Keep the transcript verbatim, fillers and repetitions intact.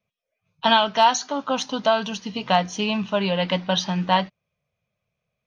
En el cas que el cost total justificat sigui inferior a aquest percentatge,